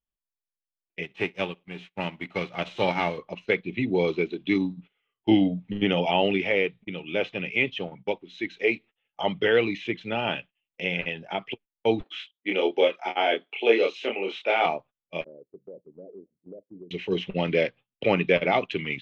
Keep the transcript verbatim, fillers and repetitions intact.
and take elements from, because I saw how effective he was as a dude who, you know, I only had, you know, less than an inch on. Buck was six eight. I'm barely six nine. And I play post, you know, but I play a similar style uh, to Buck. That was, Lefty was the first one that pointed that out to me.